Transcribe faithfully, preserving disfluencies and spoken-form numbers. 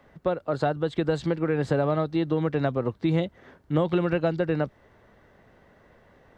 पर और सात बज के दस मिनट को ट्रेनें रवाना होती है। दो मिनट ट्रेन पर रुकती हैं। नौ किलोमीटर का अंतर ट्रेन